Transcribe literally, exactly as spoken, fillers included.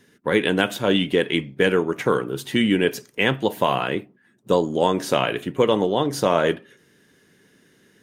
right? And that's how you get a better return. Those two units amplify the long side. If you put on the long side,